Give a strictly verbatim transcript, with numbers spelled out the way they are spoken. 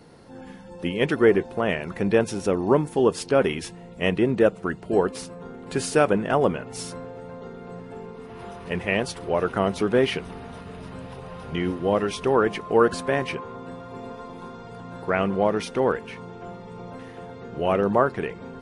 The integrated plan condenses a roomful of studies and in-depth reports to seven elements. Enhanced water conservation, new water storage or expansion, groundwater storage, water marketing,